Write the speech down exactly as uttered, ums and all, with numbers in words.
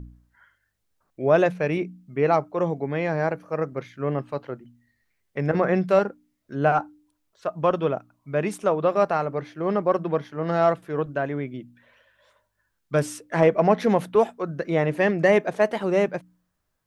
ولا فريق بيلعب كرة هجومية هيعرف يخرج برشلونة الفترة دي. انما انتر لا، ص- برضو لا. باريس لو ضغط على برشلونة برضو برشلونة هيعرف يرد عليه ويجيب. بس هيبقى ماتش مفتوح قد... يعني فاهم، ده هيبقى فاتح وده هيبقى